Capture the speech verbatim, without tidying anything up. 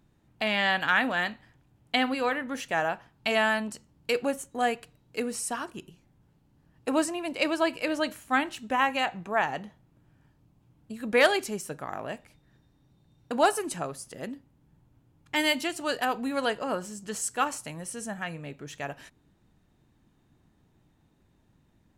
And I went, and we ordered bruschetta, and it was like, it was soggy. It wasn't even, it was like, it was like French baguette bread. You could barely taste the garlic. It wasn't toasted. And it just was, uh, we were like, oh, this is disgusting. This isn't how you make bruschetta.